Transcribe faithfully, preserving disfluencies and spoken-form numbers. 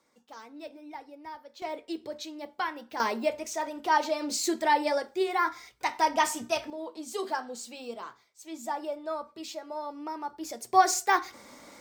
Nie hľadie na večer i počine panika, jer tek sad im kažem sutra je lektira, tata gasi tekmu i zuha mu svira. Svi zajedno pišemo, mama pisac posta.